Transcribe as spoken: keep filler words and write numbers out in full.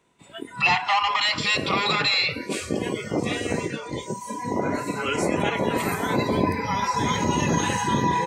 platform number एक से through गाड़ी